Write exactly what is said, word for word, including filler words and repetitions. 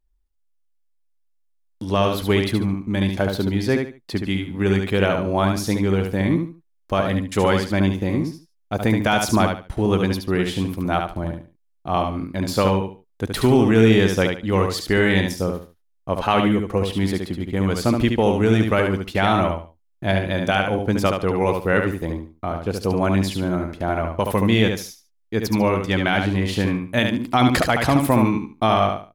loves way too many types of music to be really good at one singular thing, but enjoys many things. I think that's my pool of inspiration from that point. Um, and so the tool really is like your experience of, of how you approach music to begin with. Some people really write with piano, and, and that opens up their world for everything, uh, just the one instrument on a piano. But for me, it's it's more of the imagination. And I'm, I come from uh,